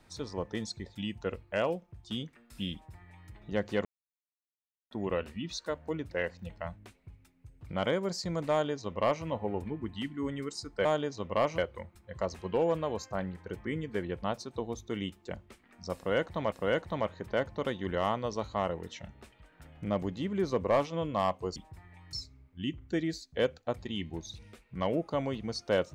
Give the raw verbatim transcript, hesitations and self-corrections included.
Це з латинських літер Л, Т, П. Як і архітектура Львівська політехніка. На реверсі медалі зображено головну будівлю університету, зображено, яка збудована в останній третині дев'ятнадцятого століття за проектом, проектом архітектора Юліана Захаровича. На будівлі зображено напис «Litteris et Atribus» – науками й мистецтвом.